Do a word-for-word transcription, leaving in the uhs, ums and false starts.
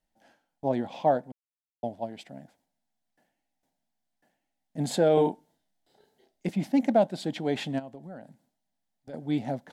with all your heart, with all your strength. And so, if you think about the situation now that we're in, that we have